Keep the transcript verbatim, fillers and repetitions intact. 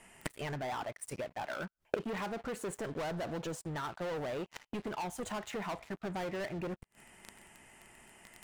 antibiotics to get better. If you have a persistent bleb that will just not go away, you can also talk to your healthcare provider and get a